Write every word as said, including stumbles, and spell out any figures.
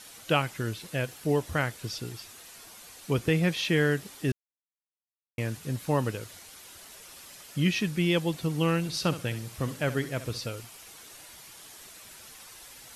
doctors at four practices. What they have shared is and informative. You should be able to learn something from every episode.